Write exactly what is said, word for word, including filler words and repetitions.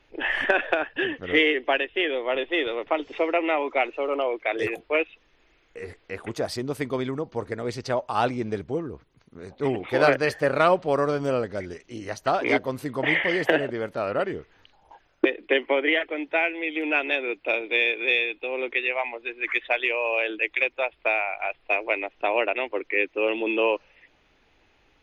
Pero... Sí, parecido, parecido. Falta, sobra una vocal, sobra una vocal. Eh, y después... Eh, escucha, siendo cinco mil uno, ¿por qué no habéis echado a alguien del pueblo? Tú, quedas desterrado por orden del alcalde. Y ya está, ya con cinco mil podías tener libertad de horario. Te, te podría contar mil y una anécdotas de, de todo lo que llevamos desde que salió el decreto hasta, hasta, bueno, hasta ahora, ¿no? Porque todo el mundo...